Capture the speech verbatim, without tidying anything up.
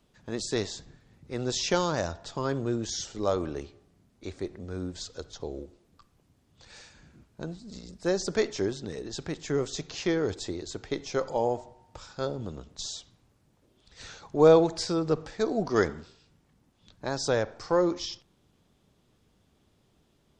And it's this: in the Shire, time moves slowly, if it moves at all. And there's the picture, isn't it? It's a picture of security. It's a picture of permanence. Well, to the pilgrim, as they approached